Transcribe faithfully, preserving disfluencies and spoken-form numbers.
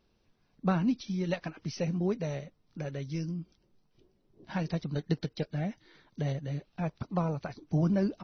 បាទនេះជាលក្ខណៈពិសេសមួយដែលដែលយើងហៅថាចំណុចដឹកទឹកចិត្តដែរដែលដែលអាចផ្ដល់អត្តសញ្ញាណនៅ